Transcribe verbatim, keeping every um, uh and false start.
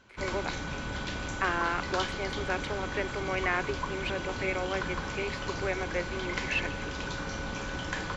A vlastne som začala tento môj nádych tým, že do tej role detskej vstupujeme bez výnimky všetci.